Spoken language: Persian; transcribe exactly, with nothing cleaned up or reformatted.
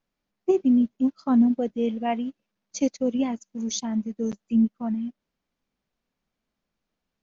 ببینید این خانم با دلبری چطوری از فروشنده دزدی میکنه.